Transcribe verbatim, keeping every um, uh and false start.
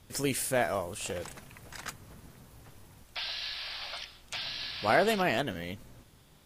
Fat. Oh shit. Why are they my enemy?